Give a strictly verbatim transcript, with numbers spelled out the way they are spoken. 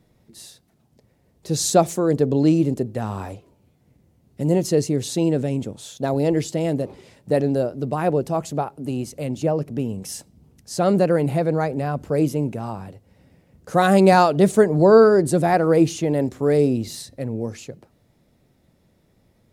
to suffer and to bleed and to die. And then it says here, seen of angels. Now we understand that, that in the, the Bible it talks about these angelic beings. Some that are in heaven right now praising God, crying out different words of adoration and praise and worship.